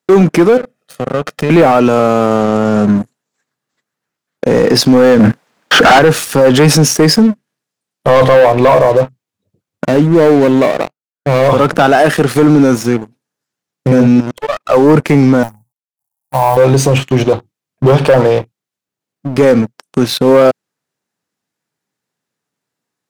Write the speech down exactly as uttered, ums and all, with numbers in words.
يوم كده اتفرجت لي على آه، اسمه ايه، مش عارف، جيسون ستيسن. اه طبعا الاقرع ده. ايوه هو اللي اقرا. اه. اتفرجت على اخر فيلم نزله، مم. كان A Working Man. اه لا لسه ما شفتوش ده. بيحكي عن ايه؟ جامد. بس هو